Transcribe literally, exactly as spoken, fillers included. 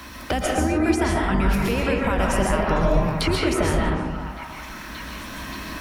That's three percent on your favorite products at Apple, two percent